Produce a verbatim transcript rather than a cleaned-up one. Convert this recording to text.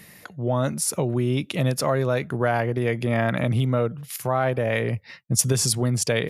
once a week and it's already like raggedy again, and he mowed Friday, and so this is Wednesday,